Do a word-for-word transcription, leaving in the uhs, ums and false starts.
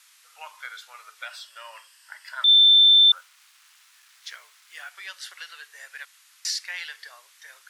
The book that is one of the best known iconic. Joe, yeah, I put you on the spot a little bit there, but the scale of Dale, Dale